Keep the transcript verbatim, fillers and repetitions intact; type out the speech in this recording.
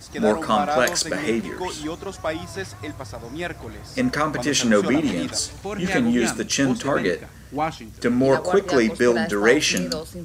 more complex behaviors. In competition obedience, you can use the chin target to more quickly build duration